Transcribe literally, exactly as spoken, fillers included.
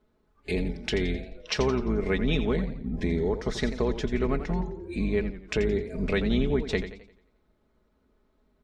entre Cholgo y Reñihue de otros ciento ocho kilómetros y entre Reñihue y Chay.